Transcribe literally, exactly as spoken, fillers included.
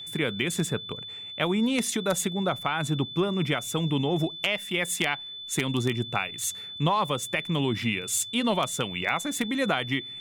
desse setor. É o início da segunda fase do plano de ação do novo F S A, sendo os editais Novas Tecnologias, Inovação e Acessibilidade